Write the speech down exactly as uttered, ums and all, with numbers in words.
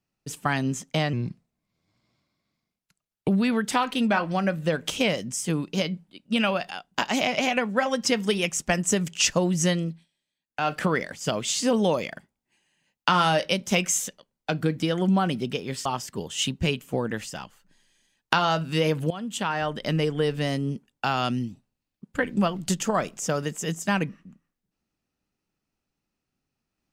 his friends, and we were talking about one of their kids who had, you know, had a relatively expensive chosen uh, career. So she's a lawyer. Uh, it takes a good deal of money to get your law school. She paid for it herself. Uh, they have one child, and they live in um, pretty well Detroit. So that's it's not a